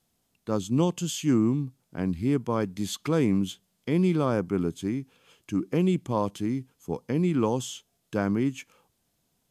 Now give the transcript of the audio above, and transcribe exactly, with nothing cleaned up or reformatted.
does not assume and hereby disclaims any liability to any party for any loss, damage,